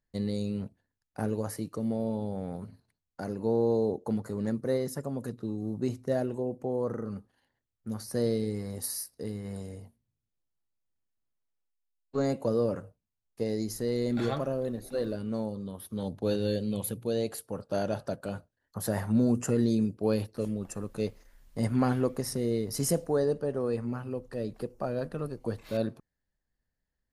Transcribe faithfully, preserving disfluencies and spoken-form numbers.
tienen algo así como, algo como que una empresa, como que tú viste algo por, no sé, es, eh, en Ecuador, que dice envío para Ajá. Venezuela, no, no, no puede, no se puede exportar hasta acá. O sea, es mucho el impuesto, mucho lo que, es más lo que se, sí se puede, pero es más lo que hay que pagar que lo que cuesta el